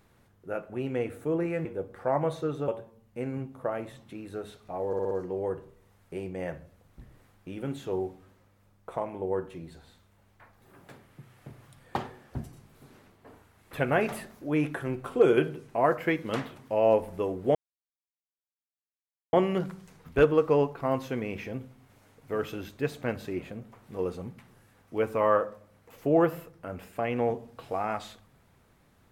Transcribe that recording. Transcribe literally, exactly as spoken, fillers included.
that we may fully enjoy the promises of God in Christ Jesus our Lord. Amen. Even so, come Lord Jesus. Tonight we conclude our treatment of the one, one biblical consummation versus dispensationalism with our fourth and final class